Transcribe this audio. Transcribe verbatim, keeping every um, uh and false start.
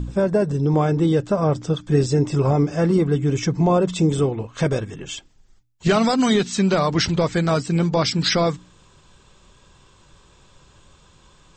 Səfərdədir. Nümayəndə heyəti artıq Prezident İlham Əliyevlə görüşüb. Maarif Çingizoğlu xəbər verir. Yanvarın on yeddisində ABŞ Müdafiə Nazirinin baş müşaviri